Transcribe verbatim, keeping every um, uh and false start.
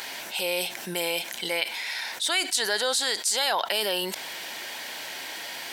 嘿咩嘞，所以指的就是只要有 a 的音。